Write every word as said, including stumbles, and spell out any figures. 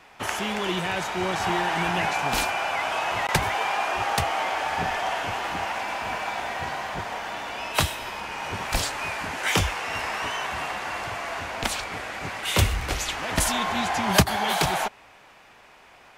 See what he has for us here in the next one. Let's see if these two heavyweights decide.